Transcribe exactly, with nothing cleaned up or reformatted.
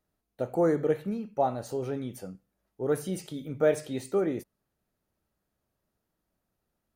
Такої брехні, пане Солженіцин, у російській імперській історії